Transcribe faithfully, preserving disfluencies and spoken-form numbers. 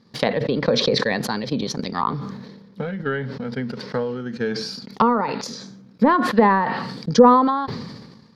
fit of being Coach K's grandson if you do something wrong. I agree. I think that's probably the case. All right. That's that. Drama.